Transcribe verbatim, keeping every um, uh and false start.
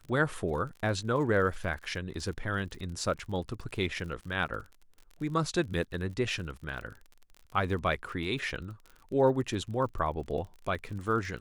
Wherefore, as no rarefaction is apparent in such multiplication of matter, we must admit an addition of matter, either by creation, or, which is more probable, by conversion.